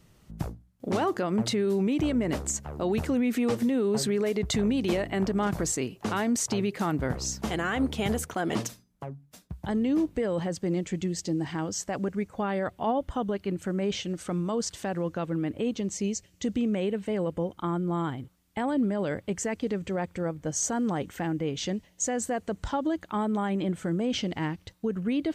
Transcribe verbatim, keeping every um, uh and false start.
Welcome to Media Minutes, a weekly review of news related to media and democracy. I'm Stevie Converse. And I'm Candace Clement. A new bill has been introduced in the House that would require all public information from most federal government agencies to be made available online. Ellen Miller, executive director of the Sunlight Foundation, says that the Public Online Information Act would redefine